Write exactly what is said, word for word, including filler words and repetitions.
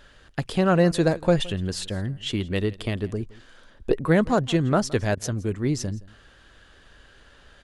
"I cannot answer that question, Miss Stern," she admitted candidly, "but Grandpa Jim must have had some good reason."